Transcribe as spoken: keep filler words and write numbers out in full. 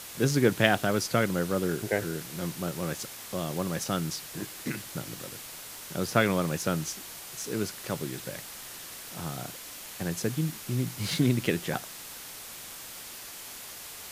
This is a good path. I was talking to my brother, okay. or my, one of my uh, one of my sons, not my brother. I was talking to one of my sons. It was a couple years back, uh, and I said, "You you need you need to get a job."